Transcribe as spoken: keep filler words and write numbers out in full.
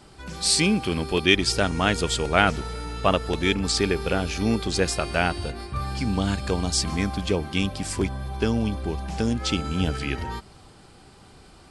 Sinto não poder estar mais ao seu lado para podermos celebrar juntos esta data que marca o nascimento de alguém que foi tão importante em minha vida.